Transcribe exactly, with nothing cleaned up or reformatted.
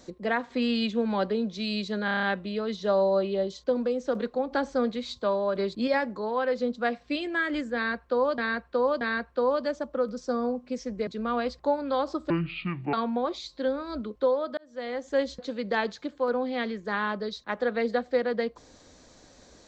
grafismo, moda indígena, biojoias, também sobre contação de histórias. E agora a gente vai finalizar toda, toda, toda essa produção que se deu de Maués com o nosso festival, mostrando todas essas atividades que foram realizadas através da Feira da